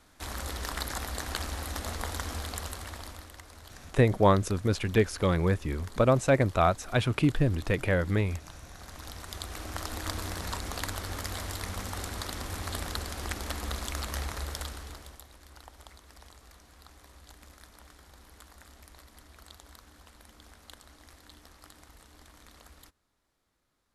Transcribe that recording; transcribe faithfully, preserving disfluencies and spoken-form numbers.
Think once of Mister Dix going with you, but on second thoughts, I shall keep him to take care of me.